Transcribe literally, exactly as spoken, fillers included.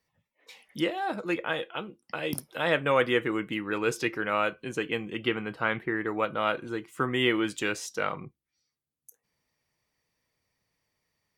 Yeah, like I, I'm, I, I have no idea if it would be realistic or not. It's like in given the time period or whatnot. It's like for me, it was just, um,